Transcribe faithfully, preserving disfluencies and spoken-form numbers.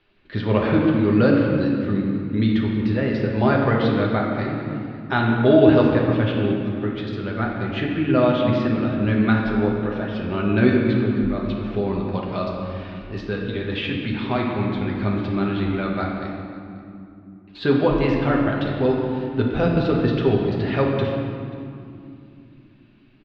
Because what I hopefully you'll learn from, the, from me talking today is that my approach to low back pain and all healthcare professional approaches to low back pain should be largely similar, no matter what profession. And I know that we've spoken about this before on the podcast, is that you know there should be high points when it comes to managing low back pain. So what is chiropractic? Well, the purpose of this talk is to help to